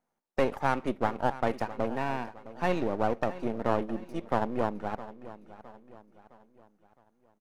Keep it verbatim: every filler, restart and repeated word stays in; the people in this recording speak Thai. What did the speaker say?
เตะความผิดหวังออกไปจากใบหน้าให้เหลือไว้แต่เพียงรอยยิ้มที่พร้อมยอมรับ